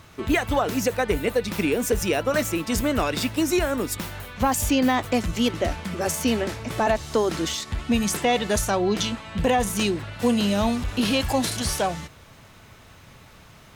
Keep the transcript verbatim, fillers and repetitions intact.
E atualize a caderneta de crianças e adolescentes menores de quinze anos. Vacina é vida. Vacina é para todos. Ministério da Saúde, Brasil, União e Reconstrução.